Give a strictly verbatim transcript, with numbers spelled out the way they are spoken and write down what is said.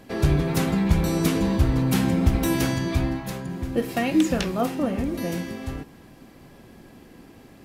The fangs are lovely, aren't they?